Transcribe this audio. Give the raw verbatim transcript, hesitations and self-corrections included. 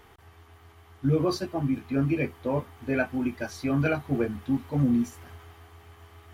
Luego se convirtió en director de la Publicación de la Juventud Comunista.